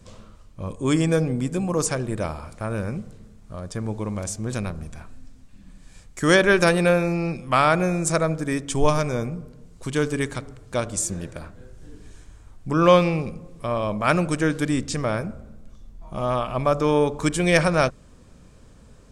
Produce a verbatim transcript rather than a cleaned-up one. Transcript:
어, 의인은 믿음으로 살리라 라는 어, 제목으로 말씀을 전합니다. 교회를 다니는 많은 사람들이 좋아하는 구절들이 각각 있습니다. 물론 어, 많은 구절들이 있지만 어, 아마도 그 중에 하나